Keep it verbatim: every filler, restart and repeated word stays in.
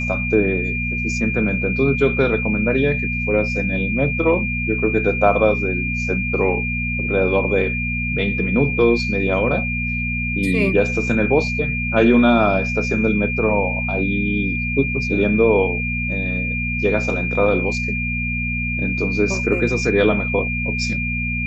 bastante eficientemente. Entonces yo te recomendaría que tú fueras en el metro. Yo creo que te tardas del centro alrededor de veinte minutos, media hora, y ya Sí. estás en el bosque. Hay una estación del metro ahí, justo saliendo, eh, llegas a la entrada del bosque. Entonces Ok. creo que esa sería la mejor opción.